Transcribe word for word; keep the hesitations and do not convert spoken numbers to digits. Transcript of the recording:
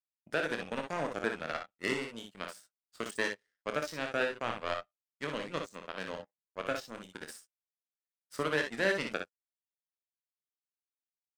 誰でもこのパンを食べるなら永遠に生きます。そして私が与えるパンは世の命のための私の肉です。それでユダヤ人たち